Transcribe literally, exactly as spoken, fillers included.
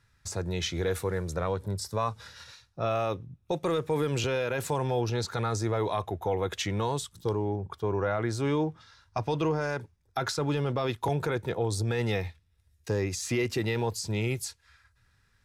zásadnejších reforiem zdravotníctva. Poprvé poviem, že reformou už dneska nazývajú akúkoľvek činnosť, ktorú, ktorú realizujú. A po druhé, ak sa budeme baviť konkrétne o zmene tej siete nemocníc,